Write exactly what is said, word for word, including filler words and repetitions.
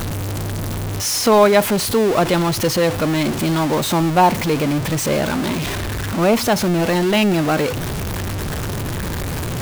Så jag förstod att jag måste söka mig till något som verkligen intresserar mig. Och eftersom jag redan länge varit